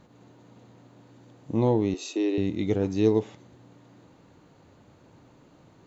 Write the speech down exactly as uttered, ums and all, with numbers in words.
новые серии игроделов